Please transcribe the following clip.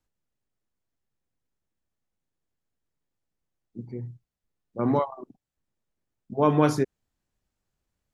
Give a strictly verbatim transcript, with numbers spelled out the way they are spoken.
Ok. Bah, moi, moi, moi c'est